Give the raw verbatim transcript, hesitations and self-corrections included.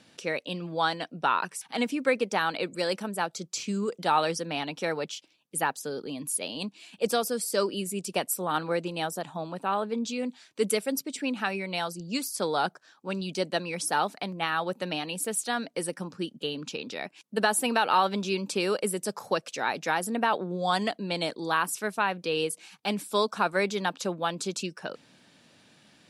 in one box. And if you break it down, it really comes out to two dollars a manicure, which is absolutely insane. It's also so easy to get salon-worthy nails at home with Olive and June. The difference between how your nails used to look when you did them yourself and now with the Mani system is a complete game changer. The best thing about Olive and June too is it's a quick dry. Dries in about one minute, lasts for five days, and full coverage in up to one to two coats.